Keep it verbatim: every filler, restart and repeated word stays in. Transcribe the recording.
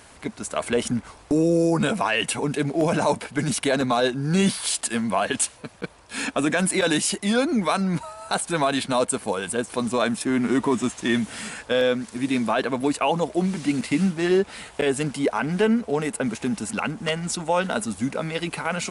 gibt es da Flächen ohne Wald. Und im Urlaub bin ich gerne mal nicht im Wald. Also ganz ehrlich, irgendwann hast du mal die Schnauze voll, selbst von so einem schönen Ökosystem äh, wie dem Wald. Aber wo ich auch noch unbedingt hin will, äh, sind die Anden, ohne jetzt ein bestimmtes Land nennen zu wollen, also südamerikanische